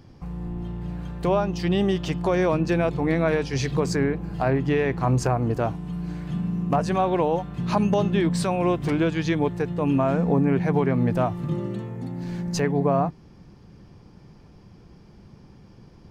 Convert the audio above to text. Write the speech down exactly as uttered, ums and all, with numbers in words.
또한 주님이 기꺼이 언제나 동행하여 주실 것을 알기에 감사합니다. 마지막으로 한 번도 육성으로 들려주지 못했던 말 오늘 해보렵니다. 제구가